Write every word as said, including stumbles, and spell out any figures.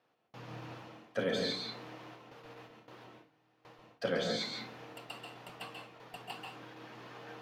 tres, tres.